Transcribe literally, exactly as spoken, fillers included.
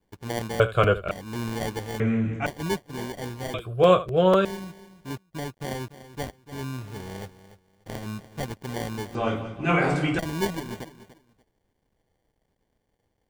a kind of um, like what why like no it has to be done.